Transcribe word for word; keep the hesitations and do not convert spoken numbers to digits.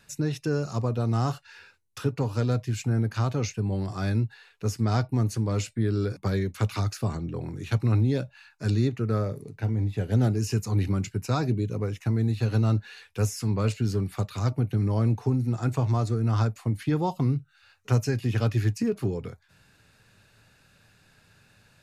Nächte, aber danach tritt doch relativ schnell eine Katerstimmung ein. Das merkt man zum Beispiel bei Vertragsverhandlungen. Ich habe noch nie erlebt oder kann mich nicht erinnern, ist jetzt auch nicht mein Spezialgebiet, aber ich kann mich nicht erinnern, dass zum Beispiel so ein Vertrag mit einem neuen Kunden einfach mal so innerhalb von vier Wochen tatsächlich ratifiziert wurde.